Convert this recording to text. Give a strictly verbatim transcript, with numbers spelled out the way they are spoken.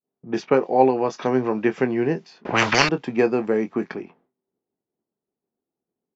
Despite all of us coming from different units, we bonded together very quickly.